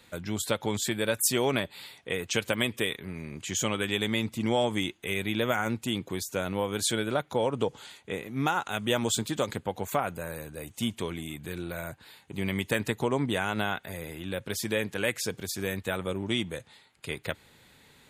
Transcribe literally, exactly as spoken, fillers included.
Giusta considerazione, eh, certamente mh, ci sono degli elementi nuovi e rilevanti in questa nuova versione dell'accordo, eh, ma abbiamo sentito anche poco fa da, dai titoli del, di un'emittente colombiana eh, il presidente, l'ex presidente Álvaro Uribe, che